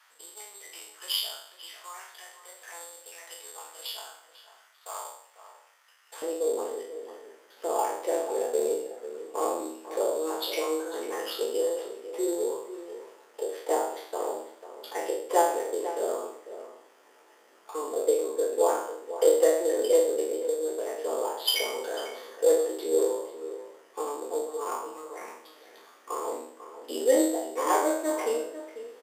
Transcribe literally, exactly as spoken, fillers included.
even to do push-ups, before I started this, I didn't think I could do one push-up. So, I really wanted it. So I definitely um, feel a lot stronger and actually just do the steps. So I could definitely feel um, a big improvement. Well, it definitely is a big improvement, but I feel a lot stronger able to do um, a lot more reps. Um, even I would repeat